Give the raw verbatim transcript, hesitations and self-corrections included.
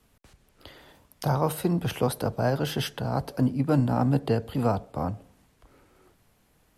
Daraufhin beschloss der bayerische Staat eine Übernahme der Privatbahn.